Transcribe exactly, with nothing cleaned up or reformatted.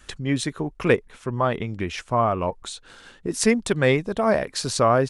musical click from my English firelocks. It seemed to me that I exercised